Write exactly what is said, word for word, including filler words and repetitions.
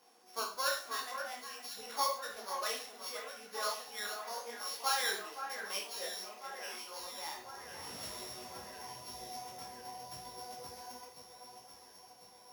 For first, for first, we hope that the relationship you built here will inspire you to make this an annual event.